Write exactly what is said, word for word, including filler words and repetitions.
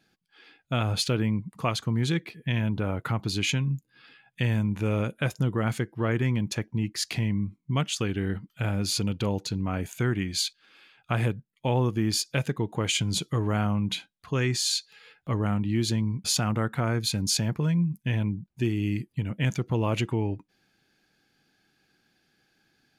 uh, studying classical music and uh, composition. And the ethnographic writing and techniques came much later as an adult in my thirties. I had all of these ethical questions around place, around using sound archives and sampling, and the, you know, anthropological